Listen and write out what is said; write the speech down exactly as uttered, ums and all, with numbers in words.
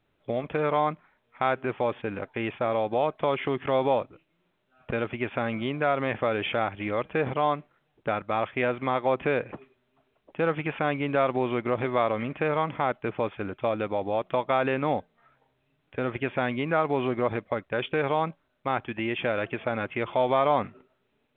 قم تهران، حد فاصله قیصرآباد تا شکرآباد. ترافیک سنگین در محور شهریار تهران در برخی از مقاطع. ترافیک سنگین در بزرگراه ورامین تهران، حد فاصله طالب‌آباد تا قلعه نو. ترافیک سنگین در بزرگراه پاکدشت تهران، محدوده شهرک صنعتی خاوران.